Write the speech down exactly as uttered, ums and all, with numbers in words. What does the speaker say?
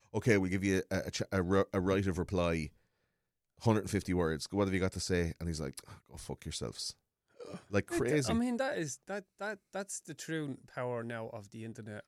okay, we give you a, a, a, a right of reply, one hundred fifty words. What have you got to say? And he's like, oh, go fuck yourselves. Like crazy. I mean, that is that that that's the true power now of the internet.